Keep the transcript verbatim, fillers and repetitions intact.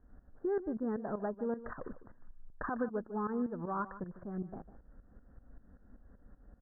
Here began the irregular coast, covered with lines of rocks and sandbeds.